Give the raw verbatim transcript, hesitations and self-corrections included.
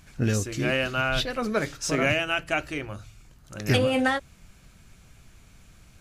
Лелки. Сега е една... Ще разбере. Сега е една кака има. Е, една